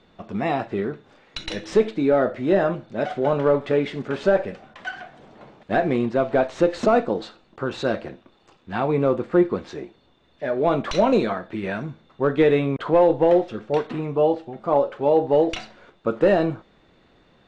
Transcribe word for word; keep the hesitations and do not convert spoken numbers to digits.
The math here, at sixty R P M, that's one rotation per second. That means I've got six cycles per second. Now we know the frequency. At one twenty R P M, we're getting twelve volts or fourteen volts, we'll call it twelve volts, but then